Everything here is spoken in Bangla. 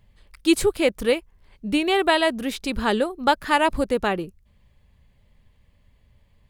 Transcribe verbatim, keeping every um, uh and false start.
কিছু ক্ষেত্রে, দিনের বেলা দৃষ্টি ভাল বা খারাপ হতে পারে।